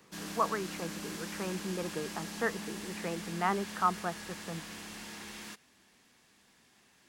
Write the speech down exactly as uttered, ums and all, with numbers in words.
What were you trained to do? You were trained to mitigate uncertainty. You were trained to manage complex systems.